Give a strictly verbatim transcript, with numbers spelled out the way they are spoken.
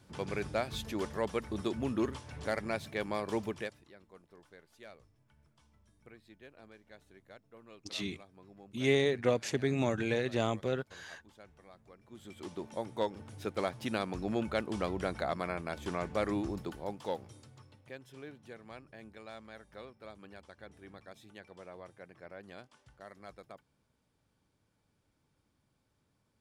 pemerintah Stuart Robert untuk mundur karena skema Robodebt yang kontroversial. President America श्रीकाट Donald Trump telah mengumumkan ये drop shipping model है जहां पर penghapusan perlakuan khusus untuk Hong Kong setelah China mengumumkan undang-undang keamanan nasional baru untuk Hong Kong. Kanselir Jerman Angela Merkel telah menyatakan terima kasihnya kepada warga negaranya karena tetap